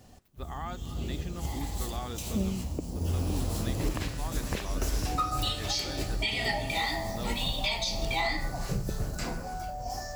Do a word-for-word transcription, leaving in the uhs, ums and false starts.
The Art Nation of Uttarlal is the nation of Uttarlal.